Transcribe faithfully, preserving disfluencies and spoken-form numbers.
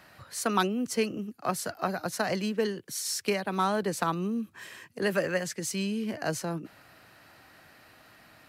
så mange ting, og så, og, og så alligevel sker der meget af det samme, eller hvad, hvad jeg skal sige, altså...